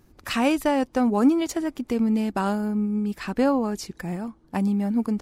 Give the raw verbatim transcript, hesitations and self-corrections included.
가해자였던 원인을 찾았기 때문에 마음이 가벼워질까요? 아니면 혹은